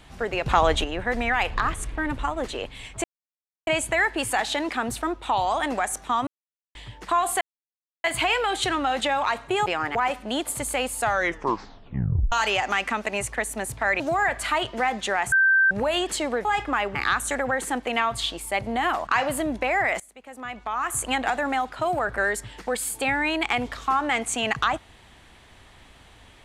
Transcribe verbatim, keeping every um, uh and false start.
for the apology. You heard me right. Ask for an apology. Today's therapy session comes from Paul in West Palm. Paul says, hey, Emotional Mojo, I feel my wife needs to say sorry for body at my company's Christmas party. Wore a tight red dress, way too like my I asked her to wear something else. She said no. I was embarrassed because my boss and other male coworkers were staring and commenting. I